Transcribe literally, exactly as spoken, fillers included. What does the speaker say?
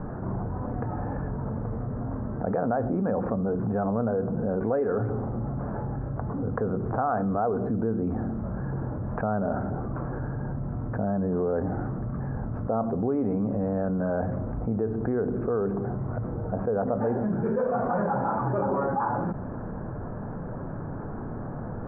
I got a nice email from the gentleman uh, uh, later, because at the time I was too busy trying to trying to uh, stop the bleeding, and uh, he disappeared at first. I said, I thought maybe...